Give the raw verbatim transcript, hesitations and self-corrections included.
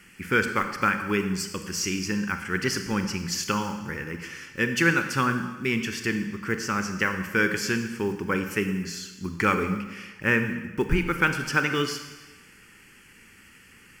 Your first back-to-back wins of the season after a disappointing start, really. Um, during that time, me and Justin were criticising Darren Ferguson for the way things were going, um, but Peterborough fans were telling us